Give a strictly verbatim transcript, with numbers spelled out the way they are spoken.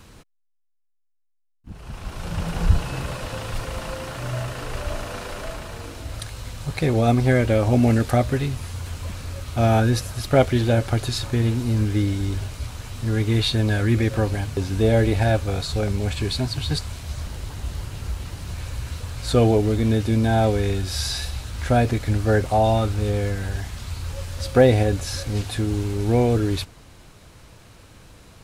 Okay, well, I'm here at a homeowner property. Uh, this, this property is uh, participating in the irrigation uh, rebate program. They already have a soil moisture sensor system. So what we're going to do now is try to convert all their spray heads into rotary.